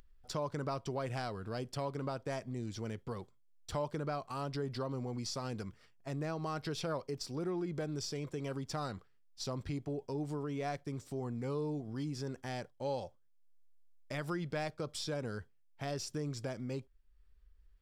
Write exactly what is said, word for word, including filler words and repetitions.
talking about Dwight Howard, right? Talking about that news when it broke. Talking about Andre Drummond when we signed him. And now Montrezl Harrell. It's literally been the same thing every time. Some people overreacting for no reason at all. Every backup center has things that make